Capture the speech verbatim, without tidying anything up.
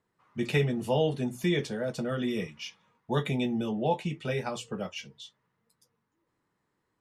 Became involved in theatre at an early age, working in Milwaukee Playhouse Productions.